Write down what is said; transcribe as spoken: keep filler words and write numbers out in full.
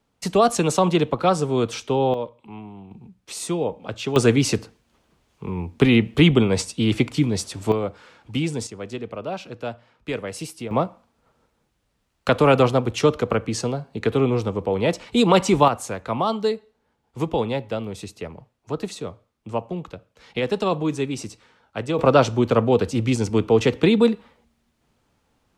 Ситуации на самом деле показывают, что м, все, от чего зависит м, при, прибыльность и эффективность в бизнесе, в отделе продаж, это первая система, которая должна быть четко прописана и которую нужно выполнять, и мотивация команды выполнять данную систему. Вот и все. Два пункта. И от этого будет зависеть, отдел продаж будет работать и бизнес будет получать прибыль,